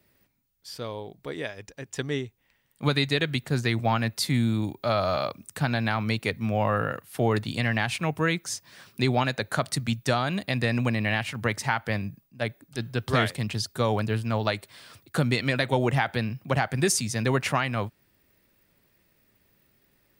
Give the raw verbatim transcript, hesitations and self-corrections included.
So, but yeah, it, it, to me, well, they did it because they wanted to uh, kind of now make it more for the international breaks. They wanted the cup to be done, and then when international breaks happen, like the, the players right. can just go, and there's no like commitment, like what would happen, what happened this season. They were trying to